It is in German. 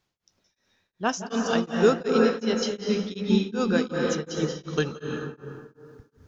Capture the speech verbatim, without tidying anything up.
Lasst uns eine Bürgerinitiative gegen Bürgerinitiativen gründen!